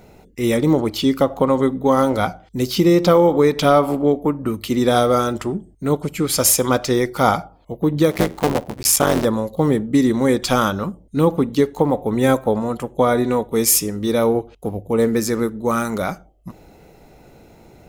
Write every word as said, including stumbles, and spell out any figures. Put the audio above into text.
eyali mu bukiikakkono bw'eggwanga ne kireetawo obwetaavu bw'okudduukirira abantu n'okukyusa ssemateeka okuggyako ekkomo ku bisanja mu nkumi bbiri mu etaano n'okujja ekkomo ku myaka omuntu kw'alina okwesimbirawo ku bukulembeze bw'eggwanga